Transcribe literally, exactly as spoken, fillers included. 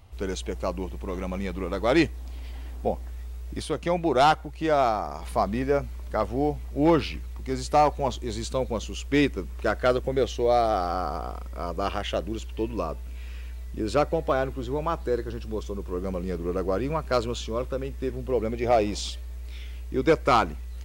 telespectador do programa Linha do Araguari. Bom, isso aqui é um buraco que a família cavou hoje, porque eles, estavam com a, eles estão com a suspeita que a casa começou a, a dar rachaduras por todo lado. Eles já acompanharam, inclusive, uma matéria que a gente mostrou no programa Linha do Araguari, uma casa de uma senhora que também teve um problema de raiz. E o detalhe,